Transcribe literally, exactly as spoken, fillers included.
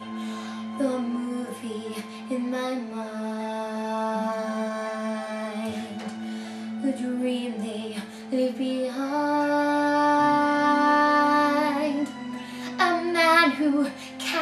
The movie in my mind, the dream they leave behind, a man who